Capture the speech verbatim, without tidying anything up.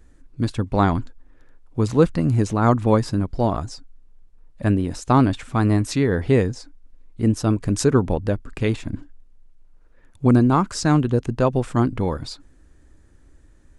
Mister Blount was lifting his loud voice in applause, and the astonished financier his, in some considerable deprecation, when a knock sounded at the double front doors.